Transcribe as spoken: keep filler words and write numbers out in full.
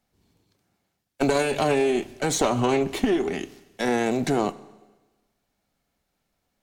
And I, I, I saw her in Kiwi, and uh,